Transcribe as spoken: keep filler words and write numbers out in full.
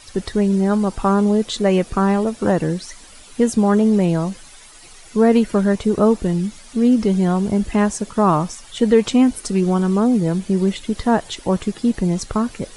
between them, upon which lay a pile of letters, his morning mail, ready for her to open, read to him, and pass across, should there chance to be one among them he wished to touch or to keep in his pocket.